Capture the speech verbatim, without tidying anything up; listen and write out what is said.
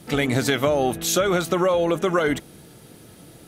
Cycling has evolved, so has the role of the road